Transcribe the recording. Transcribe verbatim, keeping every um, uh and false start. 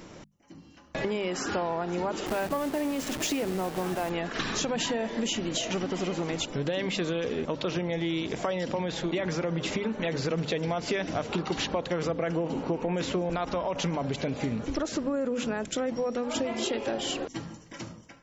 Nie jest to ani łatwe, momentami nie jest też przyjemne oglądanie. Trzeba się wysilić, żeby to zrozumieć. Wydaje mi się, że autorzy mieli fajny pomysł, jak zrobić film, jak zrobić animację, a w kilku przypadkach zabrakło pomysłu na to, o czym ma być ten film. Po prostu były różne. Wczoraj było dobrze i dzisiaj też.